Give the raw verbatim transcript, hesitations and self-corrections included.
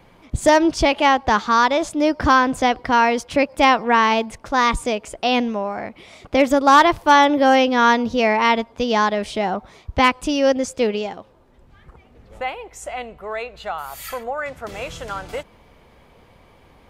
Some check out the hottest new concept cars, tricked out rides, classics, and more. There's a lot of fun going on here at the auto show. Back to you in the studio. Thanks and great job. For more information on this